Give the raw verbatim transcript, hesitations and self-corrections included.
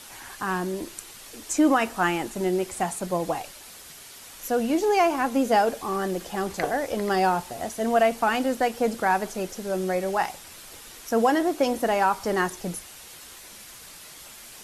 um, to my clients in an accessible way. So usually I have these out on the counter in my office, and what I find is that kids gravitate to them right away. So one of the things that I often ask kids